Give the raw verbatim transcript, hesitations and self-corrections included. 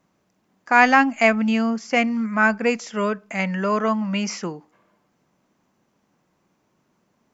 Kallang Avenue Saint Margaret's Road and Lorong Mesu